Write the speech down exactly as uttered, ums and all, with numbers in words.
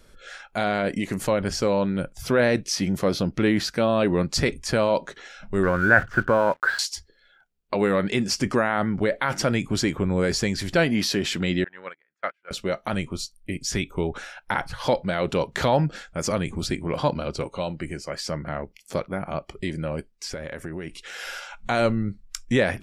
Uh, you can find us on Threads. You can find us on Blue Sky. We're on TikTok. We're on Letterboxd. We're on Instagram. We're at Unequal Sequel and all those things. If you don't use social media and you want to get in touch with us, we're Unequal Sequel at hotmail dot com. That's Unequal Sequel at hotmail dot com because I somehow fucked that up, even though I say it every week. Um, yeah,